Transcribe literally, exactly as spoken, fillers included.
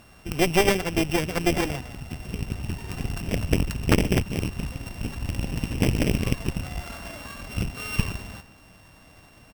Video yan, naka-video, naka-video na.